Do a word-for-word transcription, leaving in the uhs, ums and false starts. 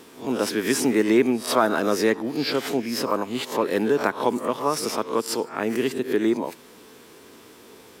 Und dass wir wissen, wir leben zwar in einer sehr guten Schöpfung, die ist aber noch nicht vollendet, da kommt noch was, das hat Gott so eingerichtet, wir leben auf